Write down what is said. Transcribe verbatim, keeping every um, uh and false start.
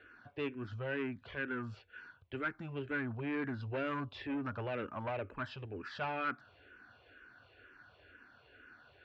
Thing was very kind of directing was very weird as well too. Like a lot of a lot of questionable shots.